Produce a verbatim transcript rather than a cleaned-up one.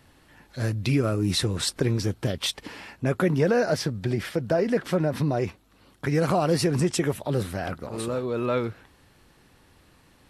uh, duo hierso, strings attached. Nou kan julle asseblief verduidelik van vir my, kan julle gaan alles, julle net seker of alles werk daar. Hallo, hallo.